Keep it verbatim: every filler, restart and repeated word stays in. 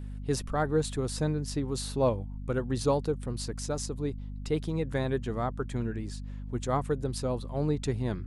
His progress to ascendancy was slow, but it resulted from successively taking advantage of opportunities which offered themselves only to him.